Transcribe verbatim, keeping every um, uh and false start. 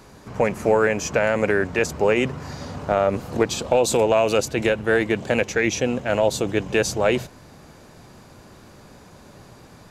zero point four inch diameter disc blade, um, which also allows us to get very good penetration and also good disc life.